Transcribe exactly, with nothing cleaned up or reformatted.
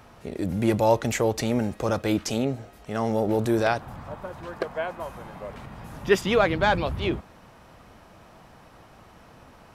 be a ball control team and put up eighteen, you know, we'll, we'll do that. I thought you weren't going to badmouth anybody. Just you, I can badmouth you.